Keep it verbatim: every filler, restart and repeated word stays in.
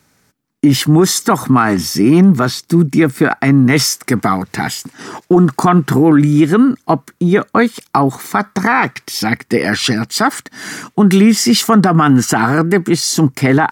Ich muss doch mal sehen, was du dir für ein Nest gebaut hast, und kontrollieren, ob ihr euch auch vertragt, sagte er scherzhaft und ließ sich von der Mansarde bis zum Keller